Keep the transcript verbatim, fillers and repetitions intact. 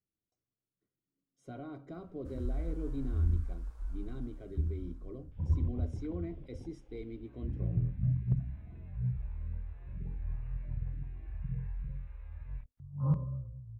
Sarà a capo dell'aerodinamica, dinamica del veicolo, simulazione e sistemi di controllo.